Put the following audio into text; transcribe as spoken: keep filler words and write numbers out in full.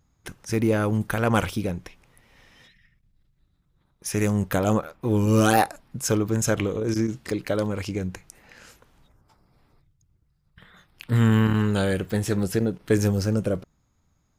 Sería un calamar gigante. Sería un calamar. Uah, solo pensarlo, es que el calamar gigante. Mm, a ver, pensemos en, o- pensemos en otra.